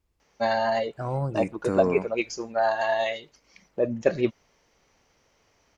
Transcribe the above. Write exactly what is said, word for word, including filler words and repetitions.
naik Oh naik bukit gitu. lagi itu lagi ke sungai dan jernih